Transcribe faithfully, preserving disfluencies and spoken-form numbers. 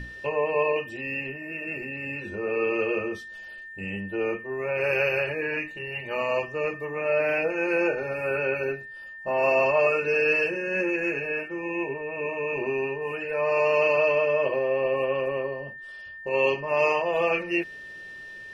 O Jesus, in the breaking of the bread, Alleluia. O magnify